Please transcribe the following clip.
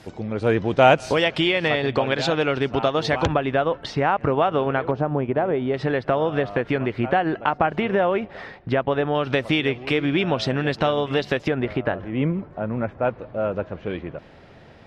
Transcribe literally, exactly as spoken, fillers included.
El Congreso de Diputados. Hoy aquí en el Congreso de los Diputados se ha convalidado, se ha aprobado una cosa muy grave y es el estado de excepción digital. A partir de hoy ya podemos decir que vivimos en un estado de excepción digital. Vivim en un estat d'excepció digital.